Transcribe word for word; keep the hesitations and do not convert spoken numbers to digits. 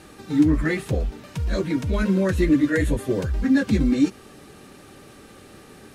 You were grateful. That would be one more thing to be grateful for. Wouldn't that be amazing?